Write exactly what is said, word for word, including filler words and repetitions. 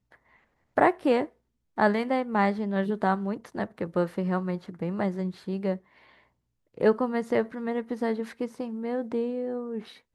Pra quê? Além da imagem não ajudar muito, né? Porque Buffy realmente é bem mais antiga. Eu comecei o primeiro episódio e fiquei assim, meu Deus.